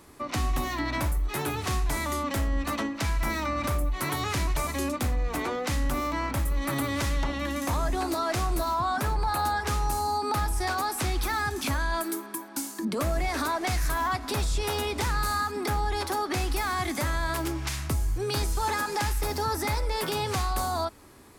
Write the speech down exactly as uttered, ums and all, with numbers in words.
آروم آروم آروم آروم آسه آسه کم کم دور همه خط کشیدم دور تو بگردم میسپرم دست تو زندگی ما